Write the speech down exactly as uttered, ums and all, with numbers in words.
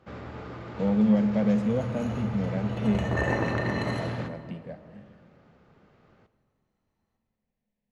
Como que me pareció bastante ignorante la temática.